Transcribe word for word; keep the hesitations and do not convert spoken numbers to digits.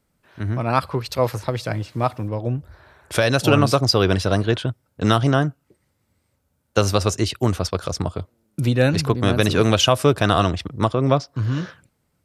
Mhm. Und danach gucke ich drauf, was habe ich da eigentlich gemacht und warum. Veränderst du und dann noch Sachen, sorry, wenn ich da reingrätsche, im Nachhinein? Das ist was, was ich unfassbar krass mache. Wie denn? Ich gucke mir, wenn ich irgendwas schaffe, keine Ahnung, ich mache irgendwas, mhm.